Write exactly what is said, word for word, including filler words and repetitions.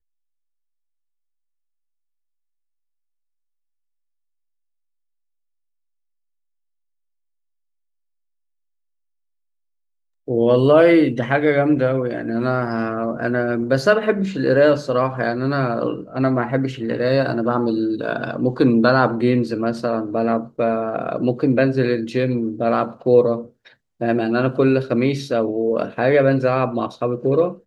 والله دي حاجة جامدة أوي يعني أنا أنا بس أنا ما بحبش القراية الصراحة يعني أنا أنا ما بحبش القراية أنا بعمل آه، ممكن بلعب جيمز مثلا بلعب آه، ممكن بنزل الجيم بلعب كورة فاهم يعني أنا كل خميس أو حاجة بنزل ألعب مع أصحابي كورة